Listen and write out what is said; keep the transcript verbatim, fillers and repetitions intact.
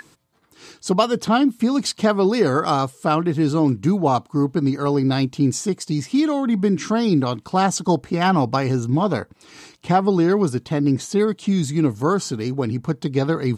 So by the time Felix Cavaliere uh, founded his own doo-wop group in the early nineteen sixties, he had already been trained on classical piano by his mother. Cavaliere was attending Syracuse University when he put together a